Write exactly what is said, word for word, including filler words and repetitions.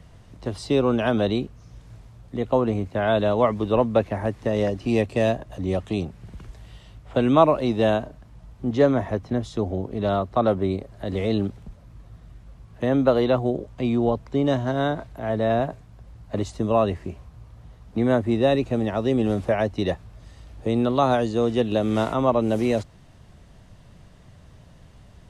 تفسير عملي لقوله تعالى: واعبد ربك حتى يأتيك اليقين. فالمرء إذا انجمحت نفسه إلى طلب العلم فينبغي له أن يوطنها على الاستمرار فيه لما في ذلك من عظيم المنفعة له. فإن الله عز وجل لما أمر النبي